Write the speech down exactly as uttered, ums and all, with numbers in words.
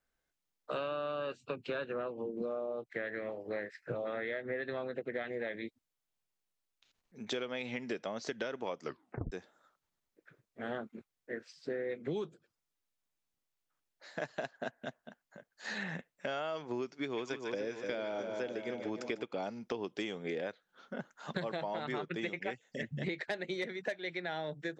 अ, इसका क्या जवाब होगा क्या जवाब होगा इसका? यार मेरे दिमाग में तो कुछ आ नहीं रहा है अभी। चलो मैं हिंट देता हूँ, इससे डर बहुत लगता है। हाँ, इससे भूत। हाँ भूत भी हो सकता है इसका आंसर, लेकिन भूत के तो कान तो होते ही होंगे यार। और पाँव भी हाँ, होते ही देखा होंगे। देखा नहीं है अभी तक, लेकिन हाँ होते तो